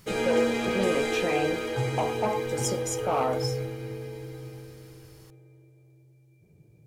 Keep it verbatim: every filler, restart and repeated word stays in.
The mini train of up to six cars.